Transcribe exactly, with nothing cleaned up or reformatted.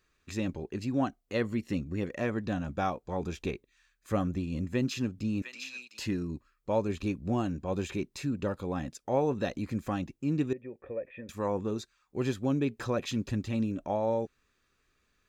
Example, if you want everything we have ever done about Baldur's Gate, from the invention of D and D to Baldur's Gate one, Baldur's Gate two, Dark Alliance, all of that, you can find individual collections for all of those, or just one big collection containing all